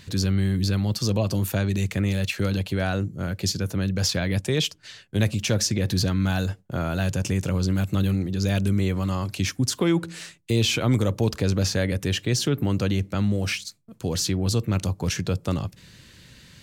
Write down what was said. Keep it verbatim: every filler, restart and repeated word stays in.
üzemű üzemmódhoz. A Balatonfelvidéken él egy hölgy, akivel készítettem egy beszélgetést. Ő nekik csak szigetüzemmel lehetett létrehozni, mert nagyon így az erdő mély van a kis kuckójuk, és amikor a podcast beszélgetés készült, mondta, hogy éppen most porszívózott, mert akkor sütött a nap.